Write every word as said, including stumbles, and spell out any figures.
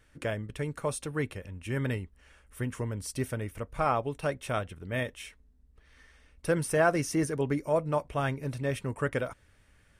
game between Costa Rica and Germany. Frenchwoman Stephanie Frappart will take charge of the match. Tim Southey says it will be odd not playing international cricket at